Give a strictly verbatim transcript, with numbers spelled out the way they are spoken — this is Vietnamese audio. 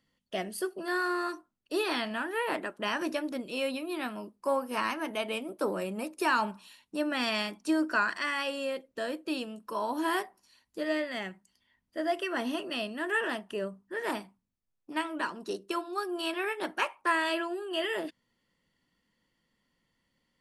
Cảm xúc nó ý là nó rất là độc đáo về trong tình yêu, giống như là một cô gái mà đã đến tuổi lấy chồng nhưng mà chưa có ai tới tìm cổ hết, cho nên là tôi thấy cái bài hát này nó rất là kiểu rất là năng động, trẻ trung á, nghe nó rất là bắt tai luôn, nghe rất là